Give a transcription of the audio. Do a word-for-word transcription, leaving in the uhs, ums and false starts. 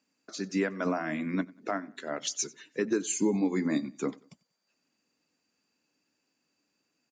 di Emmeline Pankhurst e del suo movimento.